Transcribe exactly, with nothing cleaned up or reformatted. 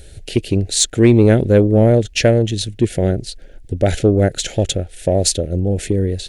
kicking, screaming out their wild challenges of defiance. The battle waxed hotter, faster, and more furious.